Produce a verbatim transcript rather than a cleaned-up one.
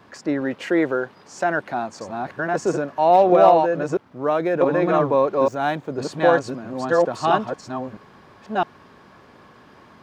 sixty Retriever center console. This is an all-welded, rugged aluminum boat designed for the sportsman who wants to hunt,